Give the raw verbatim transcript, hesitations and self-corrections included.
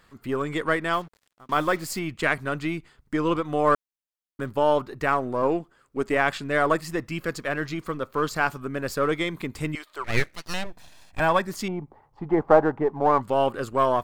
feeling it right now. Um, I'd like to see Jack Nunge be a little bit more involved down low with the action there. I'd like to see the defensive energy from the first half of the Minnesota game continue throughout the game. And I'd like to see C J Frederick get more involved as well